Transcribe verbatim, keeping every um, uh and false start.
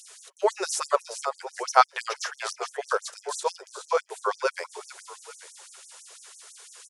More than the son of the son who would chop down trees in the forest and sold it for wood for a living.